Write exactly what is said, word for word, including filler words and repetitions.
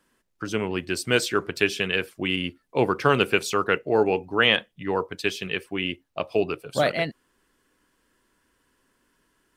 presumably dismiss your petition if we overturn the Fifth Circuit, or will grant your petition if we uphold the Fifth right. Circuit. And